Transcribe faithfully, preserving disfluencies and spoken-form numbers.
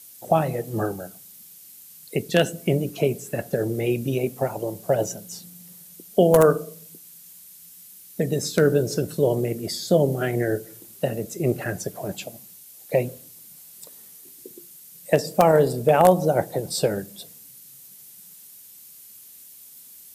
quiet murmur. It just indicates that there may be a problem present, or the disturbance in flow may be so minor that it's inconsequential, okay? As far as valves are concerned,